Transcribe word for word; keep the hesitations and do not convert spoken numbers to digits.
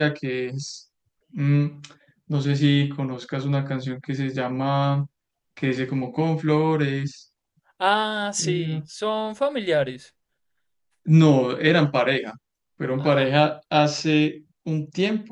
que es, mm, no sé si conozcas una canción que se llama, que dice como con flores. Ah, sí, eh, son familiares. no, eran pareja, fueron Ah, pareja hace un tiempo